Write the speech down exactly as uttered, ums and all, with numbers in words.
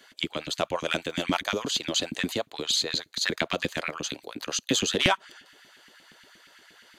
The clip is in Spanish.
y cuando está por delante en el marcador, si no sentencia, pues es ser capaz de cerrar los encuentros. Eso sería